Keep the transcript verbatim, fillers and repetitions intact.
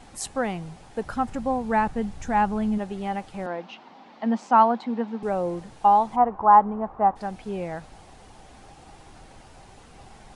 Spring, the comfortable, rapid traveling in a Vienna carriage, and the solitude of the road all had a gladdening effect on Pierre.